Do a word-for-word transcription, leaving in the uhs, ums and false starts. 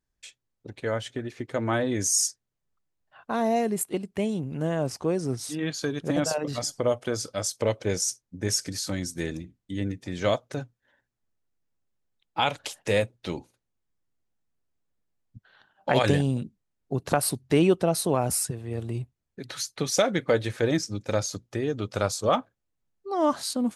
Porque eu acho que ele fica mais. Ah, é, ele, ele tem, né, as coisas. Isso, ele tem as, Verdade. as próprias, as próprias descrições dele. I N T J, arquiteto. Aí Olha, tem o traço T e o traço A, você vê ali. tu, tu sabe qual é a diferença do traço T e do traço A? Nossa, eu não